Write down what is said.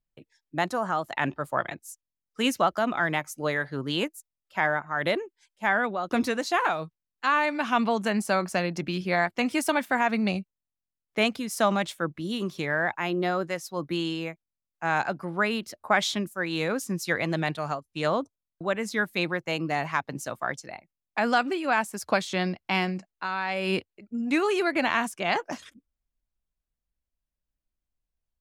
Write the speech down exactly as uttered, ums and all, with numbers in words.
mental health and performance. Please welcome our next lawyer who leads, Kara Hardin. Kara, welcome to the show. I'm humbled and so excited to be here. Thank you so much for having me. Thank you so much for being here. I know this will be uh, a great question for you since you're in the mental health field. What is your favorite thing that happened so far today? I love that you asked this question, and I knew you were going to ask it.